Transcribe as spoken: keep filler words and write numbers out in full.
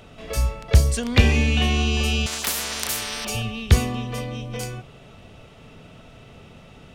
to me.